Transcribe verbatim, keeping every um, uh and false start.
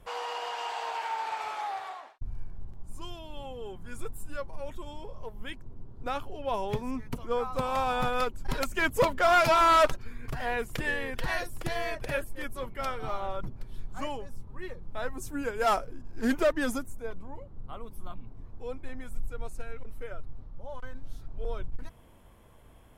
So, wir sitzen hier im Auto auf dem Weg nach Oberhausen. Es geht zum Karat! Es geht, es geht, es geht zum Karat! So, Hype is real. Hype is real, ja. Hinter mir sitzt der Drew. Hallo zusammen. Und neben mir sitzt der Marcel und fährt. Moin. Moin.